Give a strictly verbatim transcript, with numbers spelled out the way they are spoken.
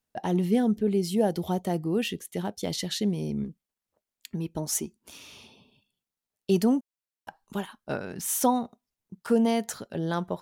à lever un peu les yeux à droite, à gauche, et cetera, puis à chercher mes, mes pensées. Et donc, voilà, heu, sans connaître l'importance